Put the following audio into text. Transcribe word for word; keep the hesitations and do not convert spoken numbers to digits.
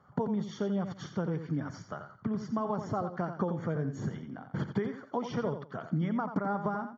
pomieszczenia w czterech miastach, plus mała salka konferencyjna. W tych ośrodkach nie ma prawa